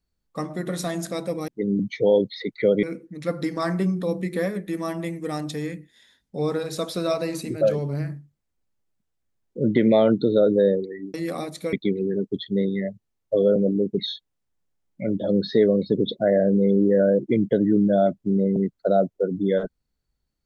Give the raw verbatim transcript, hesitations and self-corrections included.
Computer science का तो भाई इन जॉब सिक्योरिटी। मतलब डिमांडिंग टॉपिक है, डिमांडिंग ब्रांच है ये, और सबसे ज्यादा इसी में जॉब है। डिमांड तो ज्यादा है भाई, ये आजकल की वजह कुछ नहीं है। अगर मतलब कुछ ढंग से वंग से कुछ आया नहीं या इंटरव्यू में आपने खराब कर दिया